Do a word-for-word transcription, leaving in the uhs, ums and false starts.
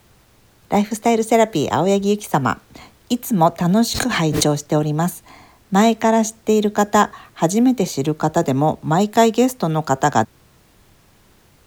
ライフスタイルセラピー青柳ゆき様、いつも楽しく拝聴しております。前から知っている方、初めて知る方でも毎回ゲストの方が